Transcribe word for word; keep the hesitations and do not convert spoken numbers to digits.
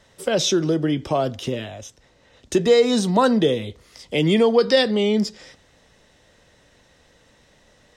Professor Liberty Podcast. Today is Monday, and you know what that means.